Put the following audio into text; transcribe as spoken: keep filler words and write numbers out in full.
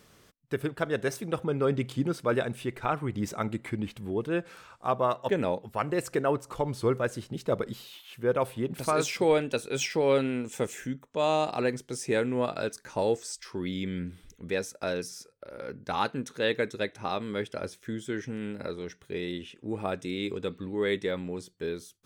Der Film kam ja deswegen nochmal neu in die Kinos, weil ja ein vier K-Release angekündigt wurde. Aber ob, genau. wann der jetzt genau jetzt kommen soll, weiß ich nicht. Aber ich werde auf jeden das Fall... Ist schon, das ist schon verfügbar, allerdings bisher nur als Kaufstream. Wer es als äh, Datenträger direkt haben möchte, als physischen, also sprich U H D oder Blu-ray, der muss bis